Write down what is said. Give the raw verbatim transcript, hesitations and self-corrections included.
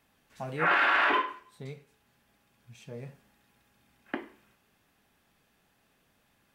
audio. See? I'll show you.